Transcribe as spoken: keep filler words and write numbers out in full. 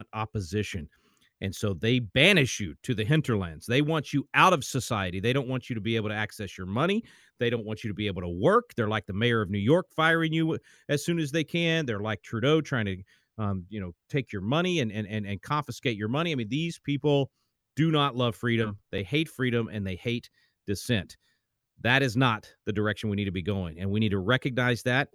opposition. And so they banish you to the hinterlands. They want you out of society. They don't want you to be able to access your money. They don't want you to be able to work. They're like the mayor of New York firing you as soon as they can. They're like Trudeau trying to, um, you know, take your money and, and, and, and confiscate your money. I mean, these people do not love freedom. They hate freedom and they hate dissent. That is not the direction we need to be going. And we need to recognize that.